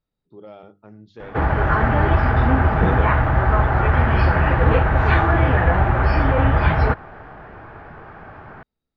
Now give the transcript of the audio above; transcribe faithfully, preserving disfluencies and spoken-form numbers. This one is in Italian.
angelica.